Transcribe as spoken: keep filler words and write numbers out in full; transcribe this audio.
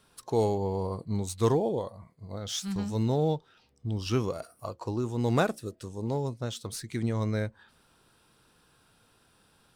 частково ну, здорово, знаєш, угу. то воно ну, живе. А коли воно мертве, то воно, знаєш, там скільки в нього не